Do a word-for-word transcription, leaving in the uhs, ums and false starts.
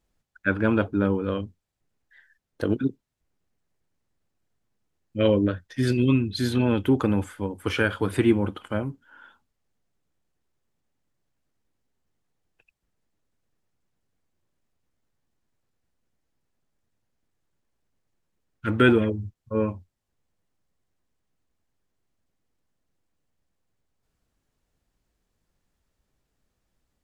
كانت جامدة في الأول اه. طب اه والله سيزون واحد سيزون واحد و اتنين كانوا في فشاخ، و تلاتة برضه فاهم. هبلوا أوي اه.